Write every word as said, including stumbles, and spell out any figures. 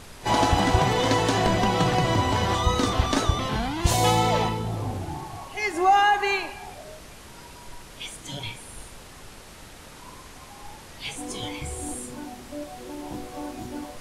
He's worthy. Let's do this. Let's do this.